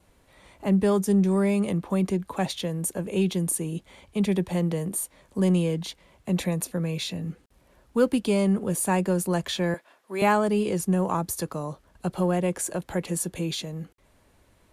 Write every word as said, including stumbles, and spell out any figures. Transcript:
and builds enduring and pointed questions of agency, interdependence, lineage, and transformation. We'll begin with Saigo's lecture, Reality is No Obstacle, A Poetics of Participation.